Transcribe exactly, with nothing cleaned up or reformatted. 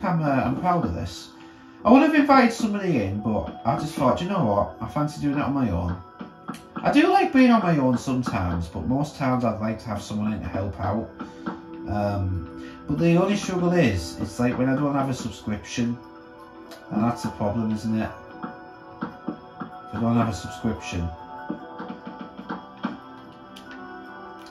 I'm, uh, I'm proud of this. I would have invited somebody in, but I just thought, you know what, I fancy doing it on my own. I do like being on my own sometimes, but most times I'd like to have someone in to help out. Um, but the only struggle is, it's like when I don't have a subscription, and that's the problem, isn't it? If I don't have a subscription.